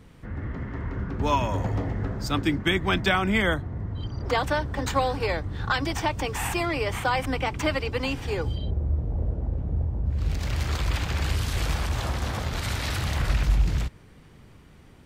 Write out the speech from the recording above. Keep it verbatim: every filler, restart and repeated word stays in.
Whoa. Something big went down here. Delta, control here. I'm detecting serious seismic activity beneath you.